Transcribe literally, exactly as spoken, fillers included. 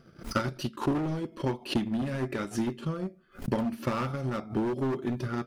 Artikoloj por kemiaj gazetoj: bonfara laboro inter